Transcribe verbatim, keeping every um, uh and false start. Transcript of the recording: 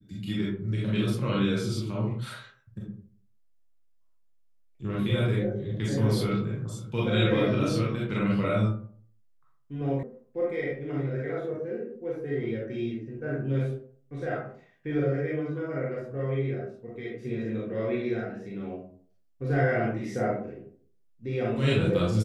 que- dígame las probabilidades a su favor. Imagínate que, que somos suerte, o sea, puedo tener el poder de la suerte, pero mejorado. Porque imagínate que la suerte pues te llegue a ti sin tan, no es, o sea, figúrate que no es mejorar las probabilidades, porque siguen siendo probabilidades, sino, o sea, garantizártelo. Digamos que Bueno, puede, entonces